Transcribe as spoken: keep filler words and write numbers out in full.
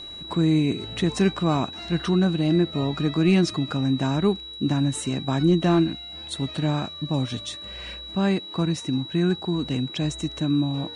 koji, čija crkva računa vreme po gregorijanskom kalendaru. Danas je Badnji dan, sutra Božić. Pa koristimo priliku da im čestitamo